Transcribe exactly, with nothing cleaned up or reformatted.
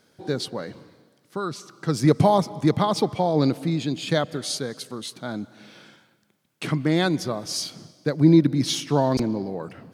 This way. First, because the Apostle, the Apostle Paul in Ephesians chapter six, verse ten, commands us that we need to be strong in the Lord.